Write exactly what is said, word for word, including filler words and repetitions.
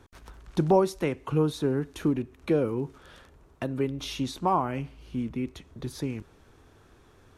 The boy stepped closer to the girl, and when she smiled, he did the same.